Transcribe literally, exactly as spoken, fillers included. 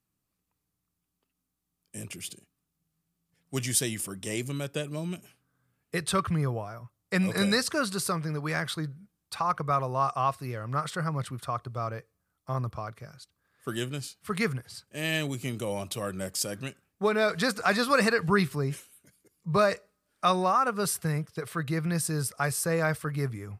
Interesting. Would you say you forgave him at that moment? It took me a while. And okay. and this goes to something that we actually talk about a lot off the air. I'm not sure how much we've talked about it on the podcast. Forgiveness? Forgiveness. And we can go on to our next segment. Well, no, just I just want to hit it briefly. But a lot of us think that forgiveness is, I say I forgive you.